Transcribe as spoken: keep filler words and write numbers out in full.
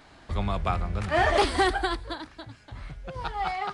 Baka maapakan ka na.